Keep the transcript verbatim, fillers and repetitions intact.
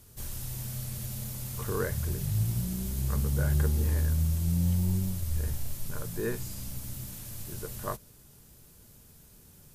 correctly on the back of your hand. Okay. Now this is a proper